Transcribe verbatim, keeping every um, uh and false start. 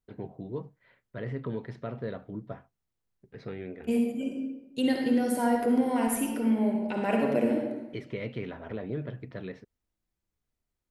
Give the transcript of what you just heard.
con jugo, parece como que es parte de la pulpa. Eso a mí me encanta. Eh, y no, y no sabe como así, como amargo, perdón. Es que hay que lavarla bien para quitarle eso.